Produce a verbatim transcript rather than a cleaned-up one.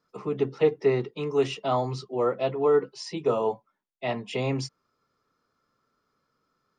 who depicted English elms were Edward Seago and James